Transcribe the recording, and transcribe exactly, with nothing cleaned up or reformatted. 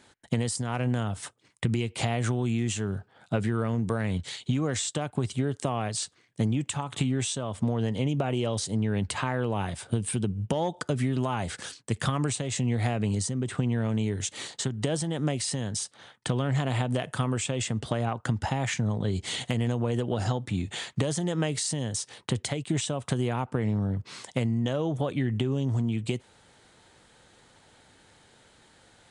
And it's not enough to be a casual user of your own brain. You are stuck with your thoughts, and you talk to yourself more than anybody else in your entire life. For the bulk of your life, the conversation you're having is in between your own ears. So doesn't it make sense to learn how to have that conversation play out compassionately and in a way that will help you? Doesn't it make sense to take yourself to the operating room and know what you're doing when you get